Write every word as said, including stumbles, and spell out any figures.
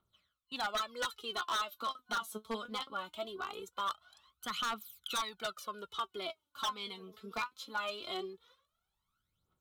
you know, I'm lucky that I've got that support network anyways, but to have Joe Bloggs from the public come in and congratulate and